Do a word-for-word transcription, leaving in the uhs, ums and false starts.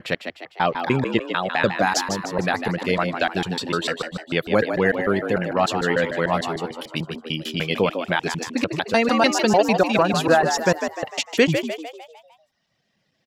check check check out getting out the best points of back to the game back to the versus if where where where there in roster where where roster will be being it going map this I mean spend all the runs that fish